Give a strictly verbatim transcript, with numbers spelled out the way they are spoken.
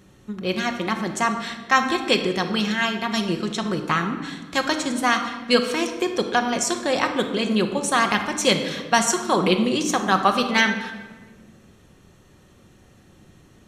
đến hai phẩy năm phần trăm, cao nhất kể từ tháng mười hai năm hai nghìn không trăm mười tám. Theo các chuyên gia, việc Fed tiếp tục tăng lãi suất gây áp lực lên nhiều quốc gia đang phát triển và xuất khẩu đến Mỹ, trong đó có Việt Nam.